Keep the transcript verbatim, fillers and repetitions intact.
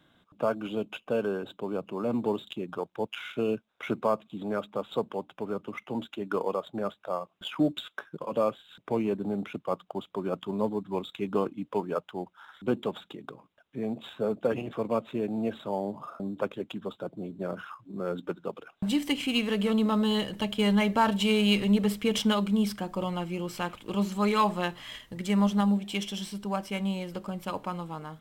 także cztery z powiatu lęborskiego, po trzy przypadki z miasta Sopot, powiatu sztumskiego oraz miasta Słupsk oraz po jednym przypadku z powiatu nowodworskiego i powiatu bytowskiego. Więc te informacje nie są, tak jak i w ostatnich dniach, zbyt dobre. Gdzie w tej chwili w regionie mamy takie najbardziej niebezpieczne ogniska koronawirusa, rozwojowe, gdzie można mówić jeszcze, że sytuacja nie jest do końca opanowana?